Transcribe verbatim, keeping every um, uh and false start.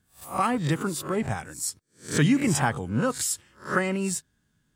five different spray patterns, so you can tackle nooks, crannies,